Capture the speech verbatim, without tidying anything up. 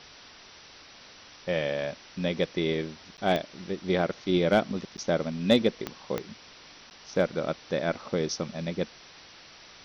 eh, negativ, äh, vi, vi har fyra multiplicerat med negativ sju. Ser du att det är sju som är negativ?